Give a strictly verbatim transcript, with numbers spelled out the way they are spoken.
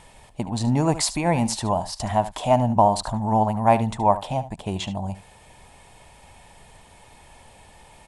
It was a new experience to us to have cannonballs come rolling right into our camp occasionally.